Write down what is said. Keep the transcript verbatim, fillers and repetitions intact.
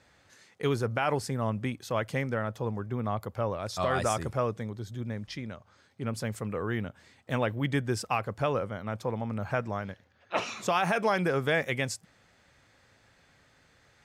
It was a battle scene on beat. So I came there and I told them we're doing acapella. I started oh, I the acapella thing with this dude named Chino, you know what I'm saying, from the arena. And like we did this acapella event and I told him I'm gonna headline it. So I headlined the event against